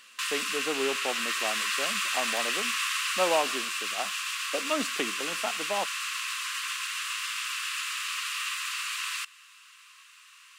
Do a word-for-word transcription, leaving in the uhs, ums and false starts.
think there's a real problem with climate change. I'm one of them. No arguments to that. But most people, in fact, the vast